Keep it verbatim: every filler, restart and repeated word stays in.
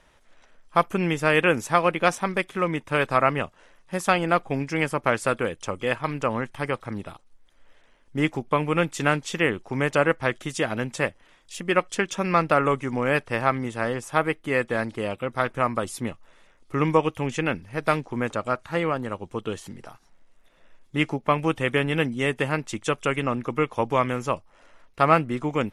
하푼 미사일은 사거리가 삼백 킬로미터에 달하며 해상이나 공중에서 발사돼 적의 함정을 타격합니다. 미 국방부는 지난 칠일 구매자를 밝히지 않은 채 십일억 칠천만 달러 규모의 대함미사일 사백 기에 대한 계약을 발표한 바 있으며 블룸버그 통신은 해당 구매자가 타이완이라고 보도했습니다. 미 국방부 대변인은 이에 대한 직접적인 언급을 거부하면서 다만 미국은